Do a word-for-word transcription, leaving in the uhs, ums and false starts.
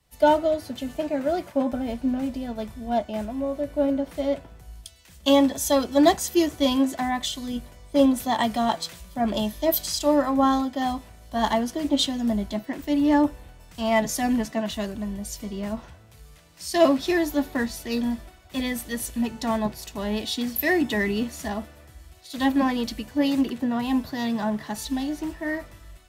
goggles, which I think are really cool, but I have no idea like what animal they're going to fit. And so the next few things are actually things that I got from a thrift store a while ago, but I was going to show them in a different video, and so I'm just going to show them in this video. So here's the first thing. It is this McDonald's toy. She's very dirty, so she'll definitely need to be cleaned, even though I am planning on customizing her.